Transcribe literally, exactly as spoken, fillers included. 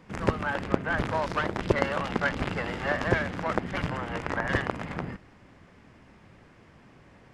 Last ones, I call Frankie K O and Frankie Kenny. They're important people in this matter.